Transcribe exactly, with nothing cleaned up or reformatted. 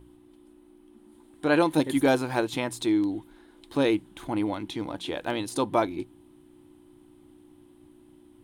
But I don't think it's, you guys have had a chance to play twenty-one too much yet. I mean, it's still buggy.